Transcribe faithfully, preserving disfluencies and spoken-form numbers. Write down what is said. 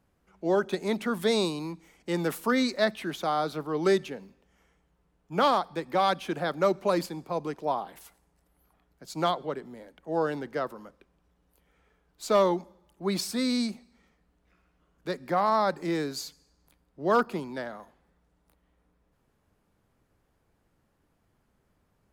or to intervene in the free exercise of religion. Not that God should have no place in public life. That's not what it meant, or in the government. So we see that God is working now.